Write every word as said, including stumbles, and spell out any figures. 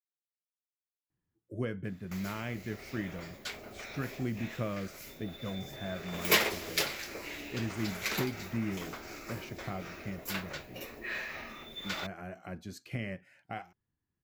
who have been denied their freedom strictly because they don't have money to vote. It is a big deal that Chicago can't do that. I, I, I just can't. I,